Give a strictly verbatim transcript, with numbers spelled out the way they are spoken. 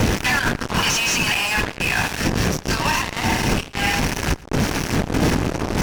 He's using an A R. Go ahead and